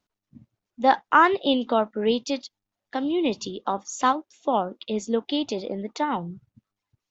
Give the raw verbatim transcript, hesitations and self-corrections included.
The unincorporated community of South Fork is located in the town.